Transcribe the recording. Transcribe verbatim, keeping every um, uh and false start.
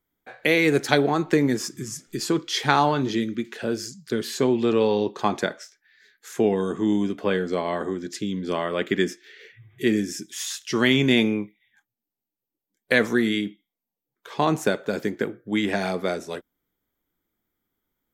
A, the Taiwan thing is, is, is so challenging because there's so little context for who the players are, who the teams are. Like it is, it is straining every concept I think that we have as like